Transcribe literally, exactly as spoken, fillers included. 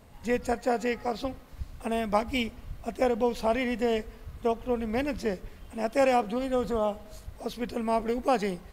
જે ચર્ચા છે એ કરશું અને બાકી અત્યારે બહુ સારી રીતે ડૉક્ટરોની મહેનત છે અને અત્યારે આપ જોઈ રહ્યો છો આ હોસ્પિટલમાં આપણે ઊભા છીએ